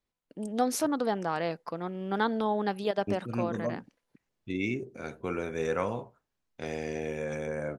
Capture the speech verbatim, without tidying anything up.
Non sanno dove andare, ecco, non, non hanno una via da percorrere. Sì, eh, quello è vero. Eh,